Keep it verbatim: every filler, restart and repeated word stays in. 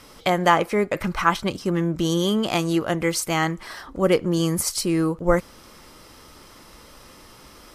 And that if you're a compassionate human being and you understand what it means to work